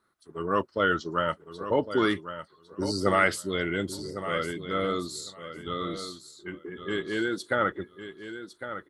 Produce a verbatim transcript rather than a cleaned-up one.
So there were no players around him. So hopefully, this is an isolated incident, but it does, it does, it, it, it is kind of, it is kind of.